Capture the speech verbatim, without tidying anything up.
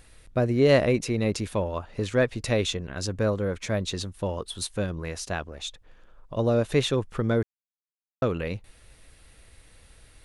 By the year eighteen eighty-four, his reputation as a builder of trenches and forts was firmly established. Although official promotion slowly,